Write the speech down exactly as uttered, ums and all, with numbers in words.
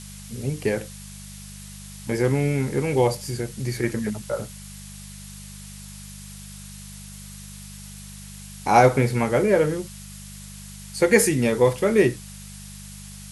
Nem quero. Mas eu não, eu não gosto disso, disso aí também, não, cara. Ah, eu conheço uma galera, viu? Só que assim, é igual eu te falei.